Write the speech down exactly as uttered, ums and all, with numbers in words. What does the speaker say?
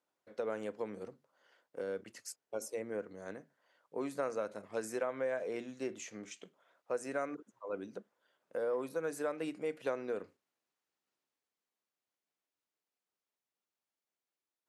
da ben yapamıyorum. Ee, bir tık ben sevmiyorum yani. O yüzden zaten Haziran veya Eylül diye düşünmüştüm. Haziran'da alabildim. Ee, o yüzden Haziran'da gitmeyi planlıyorum.